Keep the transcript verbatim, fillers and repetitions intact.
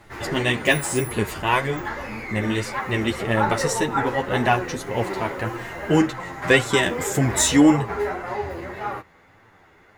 Erstmal eine ganz simple Frage, nämlich, nämlich äh, was ist denn überhaupt ein Datenschutzbeauftragter und welche Funktion